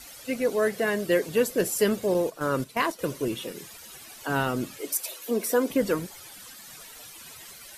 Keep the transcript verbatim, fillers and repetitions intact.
to get work done. They're just a simple um, task completion. Um, it's taking some kids a